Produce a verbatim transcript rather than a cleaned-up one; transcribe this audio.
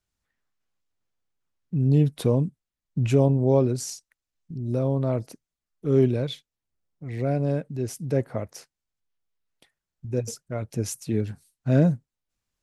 Newton, John Wallace, Leonard Euler, René Des- Descartes. Descartes diyorum. He?